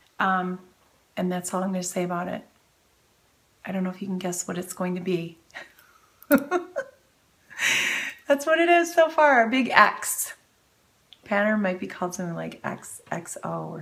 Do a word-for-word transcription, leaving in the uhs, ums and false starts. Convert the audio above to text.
Um, and that's all I'm going to say about it. I don't know if you can guess what it's going to be. That's what it is so far, a big X. Pattern might be called something like X X O or